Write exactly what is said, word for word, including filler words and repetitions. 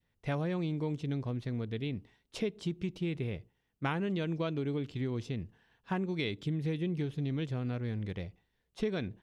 대화형 인공지능 검색 모델인 챗지피티에 대해 많은 연구와 노력을 기울여오신 한국의 김세준 교수님을 전화로 연결해 최근